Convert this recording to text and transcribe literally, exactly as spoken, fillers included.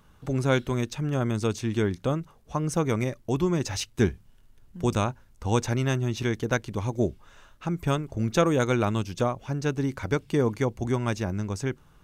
봉사활동에 참여하면서 즐겨 읽던 황석영의 어둠의 자식들보다 더 잔인한 현실을 깨닫기도 하고, 한편 공짜로 약을 나눠주자 환자들이 가볍게 여겨 복용하지 않는 것을